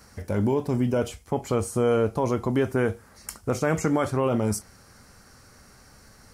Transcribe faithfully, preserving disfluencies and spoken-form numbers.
Tak było to widać poprzez to, że kobiety zaczynają przejmować rolę męską.